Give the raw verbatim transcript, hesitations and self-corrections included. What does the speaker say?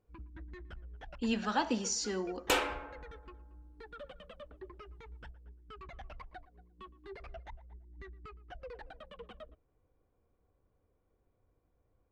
Yebɣa ad yesseww.